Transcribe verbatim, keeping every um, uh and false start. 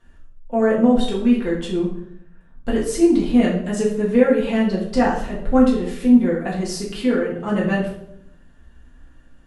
or at most a week or two, but it seemed to him as if the very hand of death had pointed a finger at his secure and uneventful